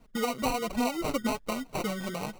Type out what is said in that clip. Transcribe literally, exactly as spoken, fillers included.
You won't bear with him if it makes sense to him enough.